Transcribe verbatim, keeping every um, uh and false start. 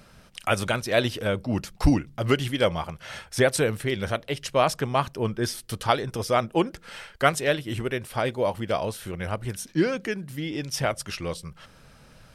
Also ganz ehrlich, äh, gut, cool, würde ich wieder machen. Sehr zu empfehlen. Das hat echt Spaß gemacht und ist total interessant. Und ganz ehrlich, ich würde den Falco auch wieder ausführen. Den habe ich jetzt irgendwie ins Herz geschlossen.